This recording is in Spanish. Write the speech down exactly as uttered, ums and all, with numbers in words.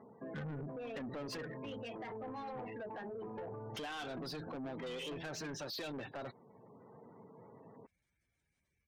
Entonces, sí, que estás como flotando. Claro, entonces como que esa sensación de estar